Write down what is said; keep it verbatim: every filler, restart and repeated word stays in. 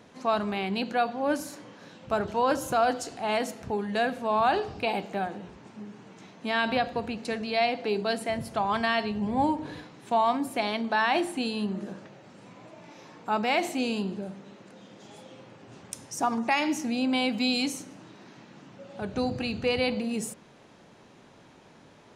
For many purpose, purpose such as folder wall cattle. यहाँ भी आपको पिक्चर दिया है. Pebbles and stone are removed from sand by seeing. अब है seeing. Sometimes we may wish to prepare a dish.